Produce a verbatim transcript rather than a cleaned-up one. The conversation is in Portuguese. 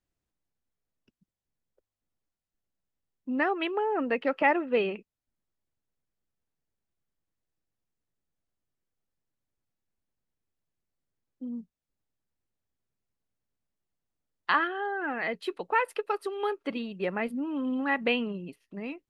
Não, me manda que eu quero ver. Hum. Ah, é tipo quase que fosse uma trilha, mas não, não é bem isso, né?